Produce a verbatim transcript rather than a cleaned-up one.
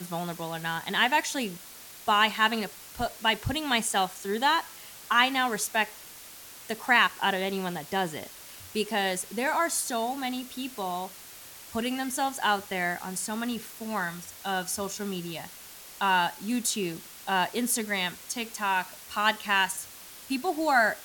vulnerable or not. And I've actually, by having to put, by putting myself through that, I now respect the crap out of anyone that does it, because there are so many people putting themselves out there on so many forms of social media, uh, YouTube, uh, Instagram, TikTok, podcasts, people who are